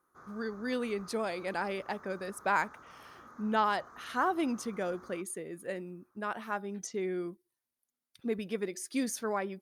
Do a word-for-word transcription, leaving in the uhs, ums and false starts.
re really enjoying, and I echo this back, not having to go places and not having to maybe give an excuse for why you